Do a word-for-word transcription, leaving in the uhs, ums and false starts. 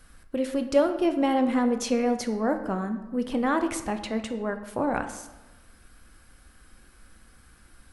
But if we don't give Madame How material to work on, we cannot expect her to work for us.